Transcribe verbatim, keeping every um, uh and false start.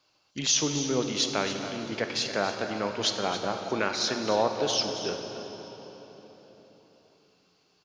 Il suo numero dispari indica che si tratta di un'autostrada con asse nord-sud.